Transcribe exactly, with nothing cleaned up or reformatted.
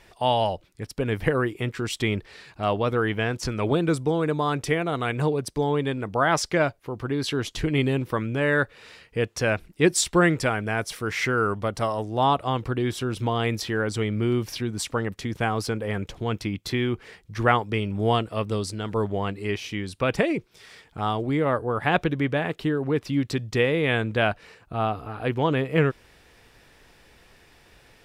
all. It's been a very interesting uh, weather events, and the wind is blowing in Montana, and I know it's blowing in Nebraska for producers tuning in from there. It uh, it's springtime, that's for sure, but a lot on producers' minds here as we move through the spring of two thousand twenty-two, drought being one of those number one issues. But hey, uh, we are we're happy to be back here with you today, and uh, uh, I want to enter